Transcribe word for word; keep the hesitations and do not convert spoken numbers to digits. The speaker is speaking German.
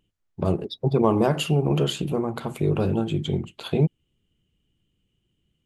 Man, ich finde, man merkt schon den Unterschied, wenn man Kaffee oder Energy Drink trinkt.